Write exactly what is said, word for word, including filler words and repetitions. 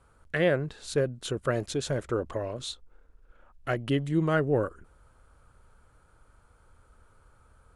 "And," said Sir Francis after a pause, "I give you my word."